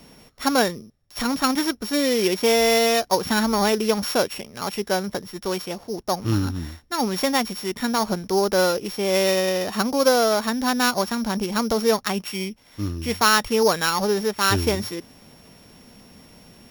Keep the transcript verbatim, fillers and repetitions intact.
他们常常就是不是有一些偶像他们会利用社群然后去跟粉丝做一些互动嘛、嗯、那我们现在其实看到很多的一些韩国的韩团啊偶像团体他们都是用 I G、嗯、去发贴文啊或者是发限时